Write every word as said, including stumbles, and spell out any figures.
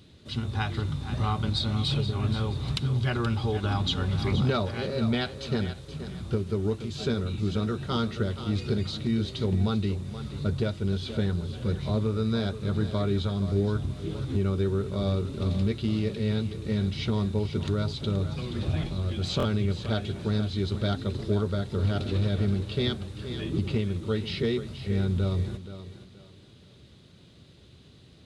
Patrick Robinson, so there were no, no veteran holdouts or anything like no, that. No, and Matt Tennant, the, the rookie center, who's under contract, he's been excused till Monday, a death in his family. But other than that, everybody's on board. You know, they were, uh, uh, Mickey and, and Sean both addressed uh, uh, the signing of Patrick Ramsey as a backup quarterback. They're happy to have him in camp. He came in great shape, and um,